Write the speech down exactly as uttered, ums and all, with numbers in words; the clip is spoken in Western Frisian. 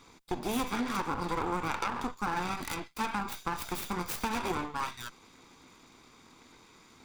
De dieven hawwe ûnder oare autokaaien en toegangspaskes fan it stadion mei.